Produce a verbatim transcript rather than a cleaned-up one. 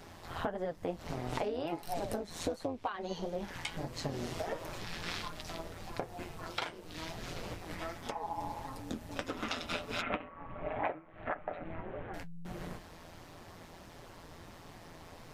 हट जाते। ये मतलब सुसुम पानी होले। अच्छा